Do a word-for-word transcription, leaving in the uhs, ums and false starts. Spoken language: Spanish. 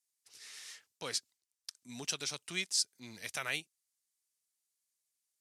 Pues muchos de esos tweets están ahí.